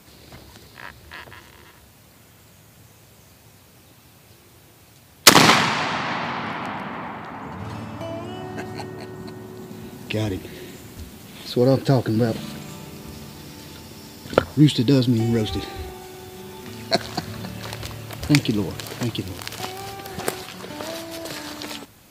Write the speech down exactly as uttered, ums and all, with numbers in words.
Got him. That's what I'm talking about. Roosted does mean roasted. Thank you, Lord. Thank you, Lord.